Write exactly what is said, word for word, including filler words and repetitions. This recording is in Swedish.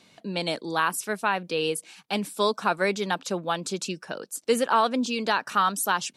Minute lasts for five days and full coverage in up to one to two coats. Visit olive and june dot com slash